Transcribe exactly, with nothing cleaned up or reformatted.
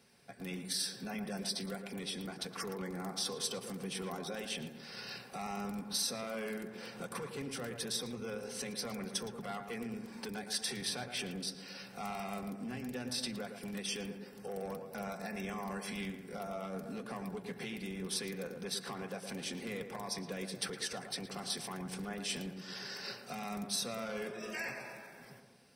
techniques, named entity recognition, meta crawling, and that sort of stuff, and visualization. Um, so a quick intro to some of the things I'm going to talk about in the next two sections. Um, named entity recognition, or uh, N E R. If you uh, look on Wikipedia, you'll see that this kind of definition here: parsing data to extract and classify information. Um, so